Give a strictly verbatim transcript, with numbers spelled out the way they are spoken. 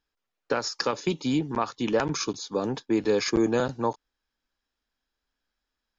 Das Graffiti macht die Lärmschutzwand weder schöner noch